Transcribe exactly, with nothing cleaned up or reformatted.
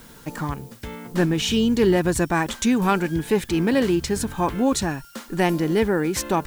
Icon. The machine delivers about two hundred fifty milliliters of hot water, then delivery stops